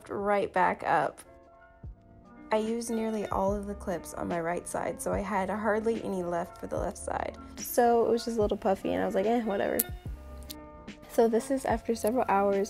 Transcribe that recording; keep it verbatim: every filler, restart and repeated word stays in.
right back up. I used nearly all of the clips on my right side, so I had hardly any left for the left side. So it was just a little puffy, and I was like, eh, whatever. So this is after several hours